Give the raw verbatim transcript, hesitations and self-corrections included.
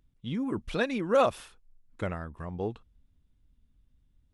"You were plenty rough," Gunnar grumbled.